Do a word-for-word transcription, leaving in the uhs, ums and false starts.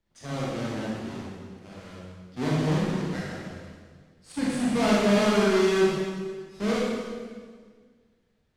sixty-five dollars.